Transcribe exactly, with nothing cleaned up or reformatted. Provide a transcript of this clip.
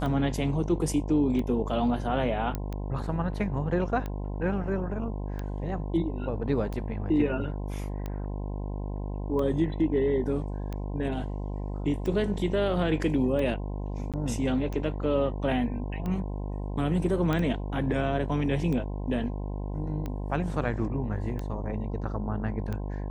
Laksamana Cheng Ho tuh ke situ gitu kalau nggak salah ya. Laksamana Cheng Ho real kah? Real real real. Kayaknya iya. Oh, berarti wajib nih wajib. Iya. Nih. Wajib sih kayak itu. Nah itu kan kita hari kedua ya. Hmm. Siangnya kita ke Klenteng, malamnya kita kemana ya? Ada rekomendasi nggak? Dan hmm, paling sore dulu nggak sih? Sorenya kita kemana gitu?